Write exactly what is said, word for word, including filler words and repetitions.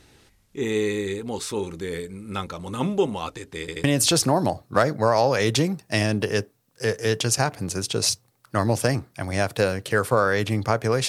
えー、もうソウルでなんかもう何本も当てて。I mean, it's just normal, right? We're all aging, and it it, it just happens. It's just normal thing, and we have to care for our aging population.